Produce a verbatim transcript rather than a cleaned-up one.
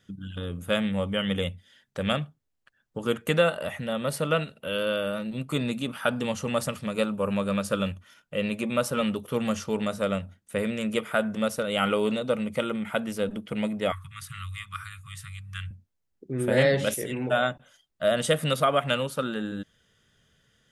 آه، فاهم هو بيعمل ايه. تمام. وغير كده احنا مثلا آه، ممكن نجيب حد مشهور مثلا في مجال البرمجة مثلا. آه، نجيب مثلا دكتور مشهور مثلا، فاهمني. نجيب حد مثلا، يعني لو نقدر نكلم حد زي الدكتور مجدي يعقوب مثلا، لو جايبه حاجة كويسة جدا. فاهم. ماشي. بس انت، انا شايف ان صعب احنا نوصل